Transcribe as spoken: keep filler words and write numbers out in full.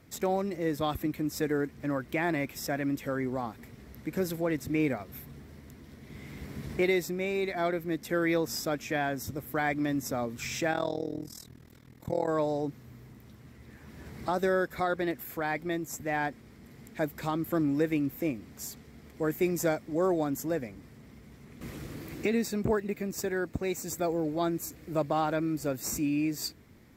Stone is often considered an organic sedimentary rock because of what it's made of. It is made out of materials such as the fragments of shells, coral, other carbonate fragments that have come from living things, or things that were once living. It is important to consider places that were once the bottoms of seas